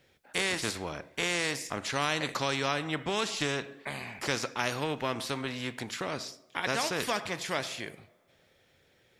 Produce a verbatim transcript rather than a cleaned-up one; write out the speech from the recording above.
Is, is what? Is I'm trying to call you out in your bullshit because I hope I'm somebody you can trust. I That's don't it. fucking trust you.